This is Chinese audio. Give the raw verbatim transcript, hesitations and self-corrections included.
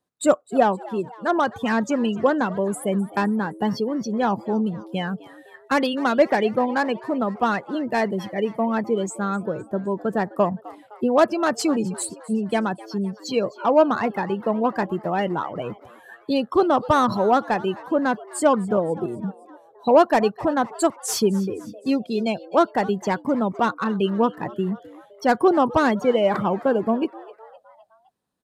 足要紧。那么听证明阮也无仙丹啦，但是阮真正有好物件。阿玲嘛要甲你讲，咱的困罗巴应该就是甲你讲啊，即个三月都无搁再讲，因为我即马手里物件嘛真少，啊我嘛爱甲你讲，我家己都爱留咧。因为困罗巴互我家己困啊足路面，互我家己困啊足亲民。尤其呢，我家己食困罗巴，阿玲我家己食困罗巴的即个效果，就讲你。